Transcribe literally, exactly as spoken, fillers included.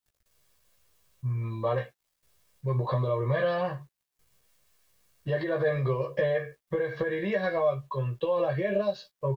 Mm, vale. Voy buscando la primera. Y aquí la tengo. Eh, ¿Preferirías acabar con todas las guerras o